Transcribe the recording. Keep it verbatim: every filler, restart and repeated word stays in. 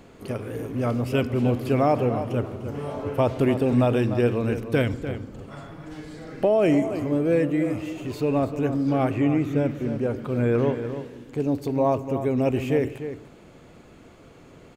Mi hanno sempre emozionato e mi hanno sempre fatto ritornare indietro nel tempo. Poi, come vedi, ci sono altre immagini, sempre in bianco e nero, che non sono altro che una ricerca.